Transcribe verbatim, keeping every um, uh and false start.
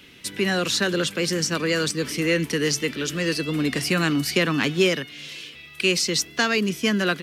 Espina dorsal de los países desarrollados de Occidente desde que los medios de comunicación anunciaron ayer que se estaba iniciando la